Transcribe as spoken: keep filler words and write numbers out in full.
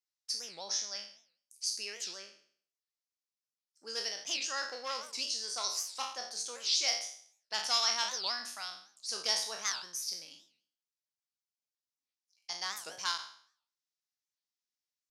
emotionally, spiritually. We live in a patriarchal world that teaches us all fucked up, distorted shit. That's all I have to learn from. So guess what happens to me? And that's the path.